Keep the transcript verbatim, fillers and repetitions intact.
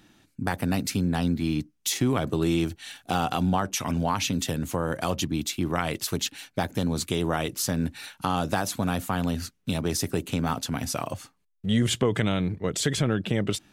back in nineteen ninety-two, I believe, uh, a march on Washington for L G B T rights, which back then was gay rights. And uh, that's when I finally, you know, basically came out to myself. You've spoken on, what, six hundred campus